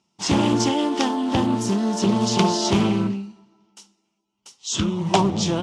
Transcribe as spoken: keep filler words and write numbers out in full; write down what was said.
简简单单自己写信，守护着